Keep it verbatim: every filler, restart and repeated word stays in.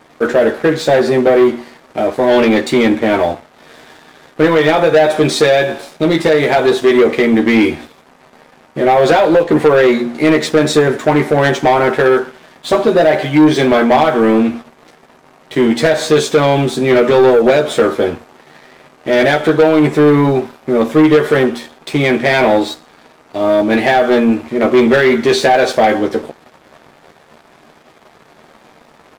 or try to criticize anybody uh, for owning a T N panel. But anyway, now that that's been said, let me tell you how this video came to be. And I was out looking for a inexpensive twenty-four inch monitor, something that I could use in my mod room to test systems and, you know, do a little web surfing. And after going through, you know, three different T N panels um, and having, you know, being very dissatisfied with the